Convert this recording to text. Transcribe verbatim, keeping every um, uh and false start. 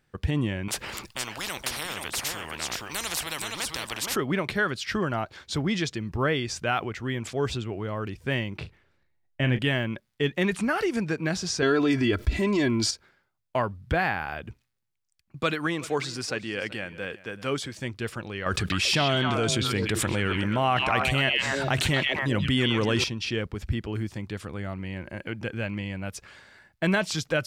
opinions, and we don't care if it's true or not. None of us would ever admit that, but it's true. We don't care if it's true or not, so we just embrace that which reinforces what we already think. And again, it, and it's not even that necessarily the opinions are bad, but it reinforces this idea, again, that, that those who think differently are to be shunned, those who think differently are to be mocked. I can't, I can't, you know, be in relationship with people who think differently on me and, uh, than me, and that's, and that's just, that's